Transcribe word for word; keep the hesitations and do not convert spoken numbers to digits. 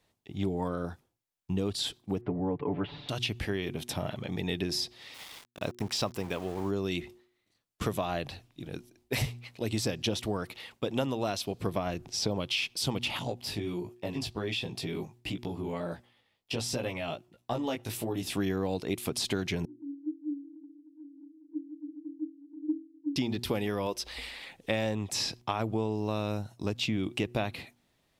your notes with the world over such a period of time. I mean, it is, I think, something that will really provide, you know, like you said, just work, but nonetheless will provide so much, so much help to and inspiration to people who are just setting out, unlike the forty-three-year-old eight-foot sturgeon, fifteen to twenty-year-olds. And I will uh, let you get back